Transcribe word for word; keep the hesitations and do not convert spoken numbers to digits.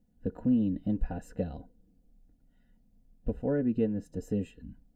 The Queen in Pascal. Before I begin this decision,